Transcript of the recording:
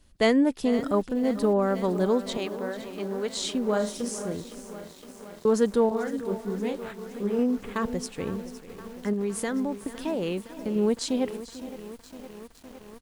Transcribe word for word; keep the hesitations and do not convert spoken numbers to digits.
Then the king opened the door of a little chamber in which she was to sleep. It was adorned with rich green tapestry, and resembled the cave in which she had